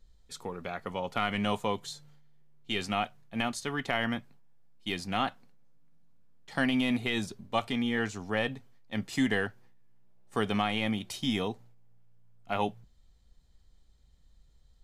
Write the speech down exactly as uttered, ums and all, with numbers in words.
quarterback of all time. And no, folks, he has not announced a retirement. He is not turning in his Buccaneers red and pewter for the Miami teal. I hope